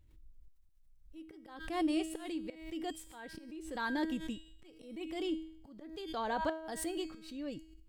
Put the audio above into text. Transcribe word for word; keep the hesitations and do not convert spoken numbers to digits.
इक गाह्कै ने साढ़ी व्यक्तिगत सफारशें दी सराह्ना कीती ते एह्दे करी कुदरती तौरा पर असें गी खुशी होई।